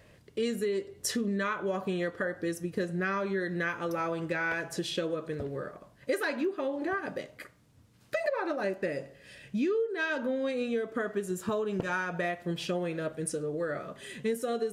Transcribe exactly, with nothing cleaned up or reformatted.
is it to not walk in your purpose because now you're not allowing God to show up in the world? It's like you holding God back. Think about it like that. You not going in your purpose is holding God back from showing up into the world. And so this